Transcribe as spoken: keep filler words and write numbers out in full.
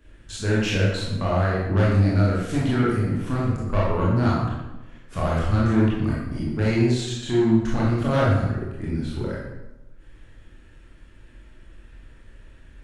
It's then checked by writing another figure in front of the proper amount. five hundred might be raised to twenty-five hundred in this way.